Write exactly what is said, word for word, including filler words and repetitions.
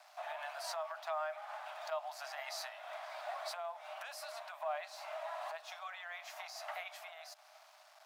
and in the summertime, doubles as A C. So this is a device that you go to your H V A C